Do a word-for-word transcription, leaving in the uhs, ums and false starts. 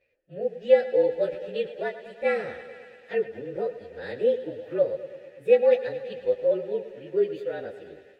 মুখ দিয়া ঔষধখিনিৰ সোৱাদ তিতা আৰু গোন্ধ ইমানেই উগ্ৰ যে মই আনকি বটলবোৰ খুলিবই বিচৰা নাছিলোঁ।